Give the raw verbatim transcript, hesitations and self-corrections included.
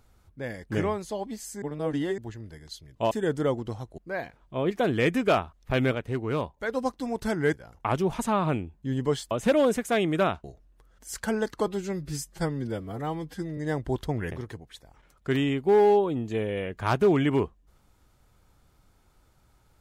네, 그런 네. 서비스 코로나리에 보시면 되겠습니다. 어. 레드라고도 하고. 네. 어, 일단 레드가 발매가 되고요. 빼도 박도 못할 레드. 아주 화사한 유니버스 어, 새로운 색상입니다. 오. 스칼렛과도 좀 비슷합니다만 아무튼 그냥 보통 레드 네. 그렇게 봅시다. 그리고 이제 가드 올리브.